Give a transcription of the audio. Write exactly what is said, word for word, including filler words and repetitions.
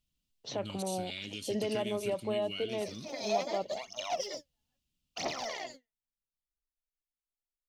O sea, No como sé, yo el siento de que la deberían ser novia como pueda iguales, tener ¿no? una parte.